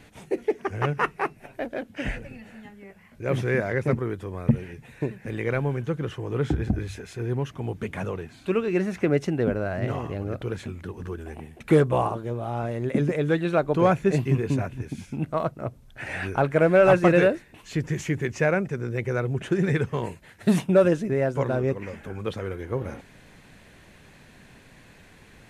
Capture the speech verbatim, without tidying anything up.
Ja ho sé, ara està prohibit fumar. Llegarà un momento que los fumadores seremos como pecadores. Tú lo que quieres es que me echen de verdad, ¿eh? No, porque tú eres el dueño de aquí. Que va, que va. El, el, el dueño es la copa. Tú haces y deshaces. No, no. Al carremelo de las sirenas... Si te, si te echaran, te tendrían que dar mucho dinero. No des ideas, David. Todo el mundo sabe lo que cobras.